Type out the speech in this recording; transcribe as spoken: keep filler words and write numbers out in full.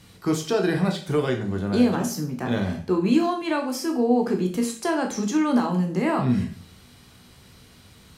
그 숫자들이 하나씩 들어가 있는 거잖아요. 예, 맞습니다. 네. 또 위험이라고 쓰고 그 밑에 숫자가 두 줄로 나오는데요. 음.